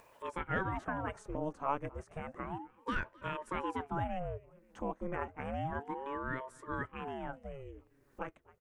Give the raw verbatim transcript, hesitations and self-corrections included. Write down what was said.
He's an overall like small target this campaign. Yeah. Um, so he's avoiding talking about any of the nuance or any of the like